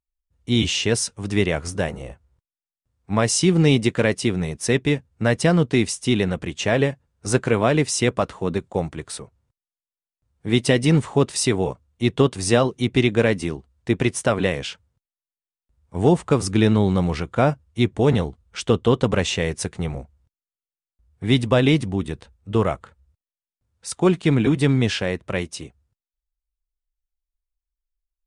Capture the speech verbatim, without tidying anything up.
и исчез в дверях здания. Массивные декоративные цепи, натянутые в стиле на причале, закрывали все подходы к комплексу. Ведь один вход всего, и тот взял и перегородил, ты представляешь? Вовка взглянул на мужика и понял, что тот обращается к нему. Ведь болеть будет, дурак. Скольким людям мешает пройти?